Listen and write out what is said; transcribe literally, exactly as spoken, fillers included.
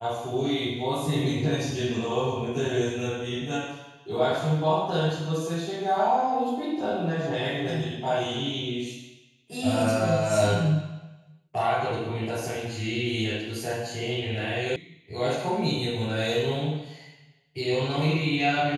Já fui poxa, imigrante de novo, muitas vezes na vida. Eu acho importante você chegar respeitando, né, as regras daquele país, Isso, ah, sim. tá com a documentação em dia, tudo certinho, né? Eu, eu acho que é o mínimo, né? Eu não, eu não iria